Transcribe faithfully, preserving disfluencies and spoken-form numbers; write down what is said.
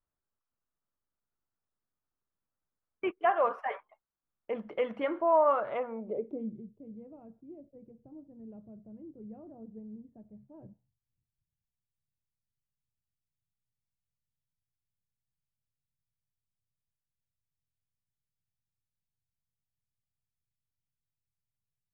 Sí, claro, o sea, el, el tiempo em, que, que lleva aquí es de que estamos en el apartamento y ahora os venís a quejar.